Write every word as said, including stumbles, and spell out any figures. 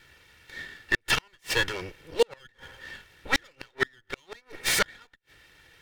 And Thomas said to him, Lord, we don't know where you're going, so how